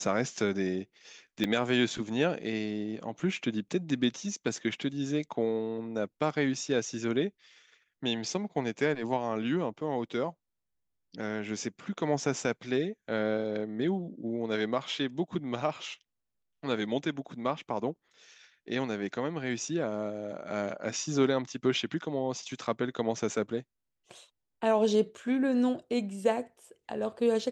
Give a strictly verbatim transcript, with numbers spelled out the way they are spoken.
ça reste des, des merveilleux souvenirs. Et en plus, je te dis peut-être des bêtises parce que je te disais qu'on n'a pas réussi à s'isoler, mais il me semble qu'on était allé voir un lieu un peu en hauteur. Euh, je sais plus comment ça s'appelait, euh, mais où, où on avait marché beaucoup de marches, on avait monté beaucoup de marches, pardon, et on avait quand même réussi à, à- à s'isoler un petit peu. Je sais plus comment, si tu te rappelles comment ça s'appelait. Alors, j'ai plus le nom exact, alors que à chaque